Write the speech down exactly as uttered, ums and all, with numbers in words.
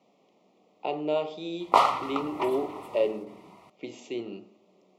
Anahi Linwood and Vicie